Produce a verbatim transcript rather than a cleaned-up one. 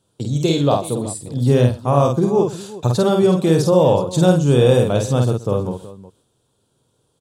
이 대 일로 앞서고 있습니다. 예. 아, 그리고 박찬하 위원께서 지난주에 말씀하셨던 뭐